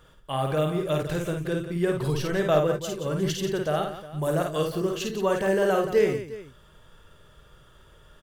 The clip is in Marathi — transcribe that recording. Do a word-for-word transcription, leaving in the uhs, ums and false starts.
आगामी अर्थसंकल्पीय घोषणेबाबतची अनिश्चितता मला असुरक्षित वाटायला लावतेय.